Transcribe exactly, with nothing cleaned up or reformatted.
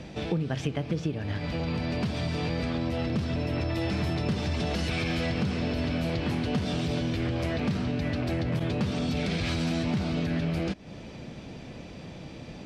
Universitat de Girona.